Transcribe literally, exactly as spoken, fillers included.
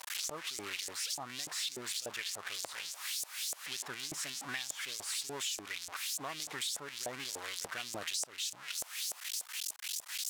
appropriators on next year's budget proposal. With the recent Nashville school shooting, lawmakers could wrangle over gun legislation.